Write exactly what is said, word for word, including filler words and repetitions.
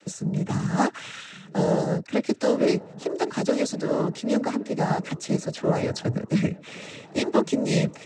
있습니다. 어, 그렇게 또 우리 힘든 가정에서도 김희영과 함께가 같이 해서 좋아요. 저는. 예, 버킷님